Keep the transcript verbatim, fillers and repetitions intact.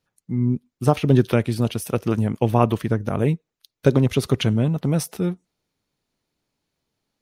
Zawsze będzie to jakieś znaczy straty, nie wiem, owadów i tak dalej. Tego nie przeskoczymy, natomiast